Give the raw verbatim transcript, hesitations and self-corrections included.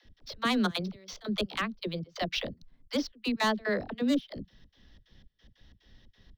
To my mind, there is something active in deception. This would be rather an omission.